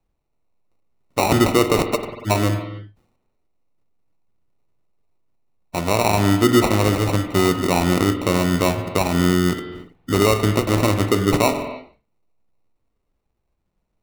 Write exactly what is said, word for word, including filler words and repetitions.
عندي ثلاثة نعمل عبارة عن فيديو سمرايزيشن كود يعني ايه الكلام ده؟ يعني دلوقتي انت مثلا في الكود بتاعك